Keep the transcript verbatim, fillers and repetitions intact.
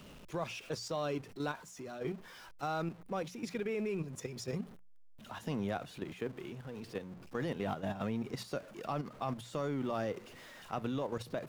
brush aside Lazio. Um, Mike, do you think he's going to be in the England team soon? I think he absolutely should be. I think he's doing brilliantly out there. I mean, it's so, I'm I'm so like I have a lot of respect